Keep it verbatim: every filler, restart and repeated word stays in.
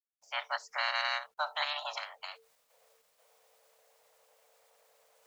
सिर्फ उसका अपना ही जानते हैं।